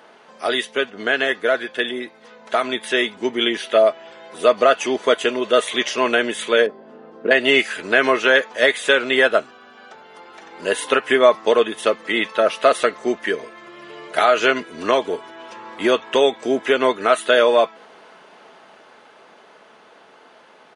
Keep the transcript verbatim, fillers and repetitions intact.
ali ispred mene graditelji tamnice i gubilišta za braću uhvaćenu da slično ne misle, pre njih ne može ekser ni jedan. Nestrpljiva porodica pita šta sam kupio. Kažem mnogo i od tog kupljenog nastaje ova